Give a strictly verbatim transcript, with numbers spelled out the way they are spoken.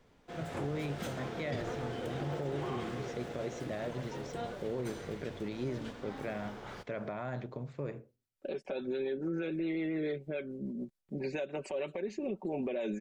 Já foi, como é que é? Assim, conta um pouco, não sei quais cidades você foi, foi para turismo, foi para trabalho, como foi? Os Estados Unidos, ele é, de certa forma, parecido com o Brasil.